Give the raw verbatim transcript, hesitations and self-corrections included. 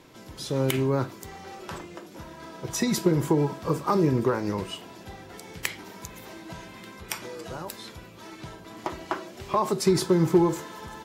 So uh, a teaspoonful of onion granules, half a teaspoonful of